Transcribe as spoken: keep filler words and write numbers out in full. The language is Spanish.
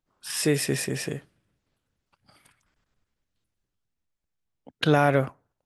Sí, sí, sí, sí. Claro.